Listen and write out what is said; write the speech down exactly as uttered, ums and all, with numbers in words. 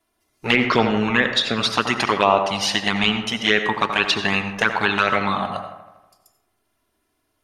Nel comune sono stati trovati insediamenti di epoca precedente a quella romana.